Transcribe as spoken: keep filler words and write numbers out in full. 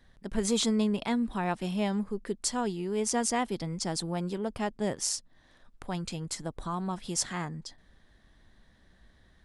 The position in the empire of him who could tell you is as evident as when you look at this," pointing to the palm of his hand.